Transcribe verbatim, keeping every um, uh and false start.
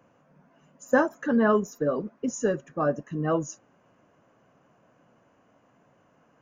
South Connellsville is served by the Connellsville